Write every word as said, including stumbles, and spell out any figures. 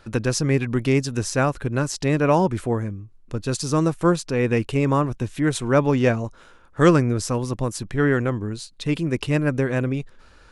The decimated brigades of the south could not stand at all before him, but just as on the first day they came on with the fierce rebel yell, hurling themselves upon superior numbers, taking the cannon of their enemy,